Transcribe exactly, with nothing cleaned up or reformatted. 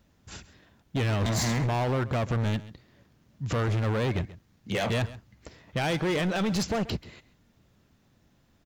you know, mm-hmm. smaller government version of Reagan. Yep. Yeah. Yeah, I agree. And I mean, just like,